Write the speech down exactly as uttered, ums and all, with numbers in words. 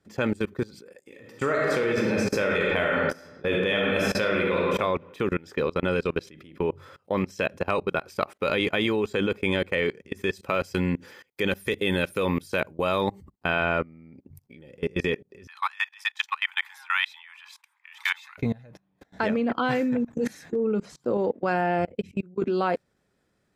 in terms of, because director isn't necessarily a parent. They, they haven't necessarily got child children skills. I know there's obviously people on set to help with that stuff, but are you, are you also looking, okay, is this person going to fit in a film set well? Um, you know, is it is it like, is it just not even a consideration? You're just, you're just going ahead. I yeah. mean, I'm in the school of thought where if you would like